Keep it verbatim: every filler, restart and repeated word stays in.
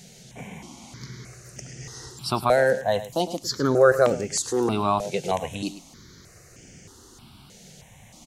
So far, I think it's going to work out extremely well, getting all the heat.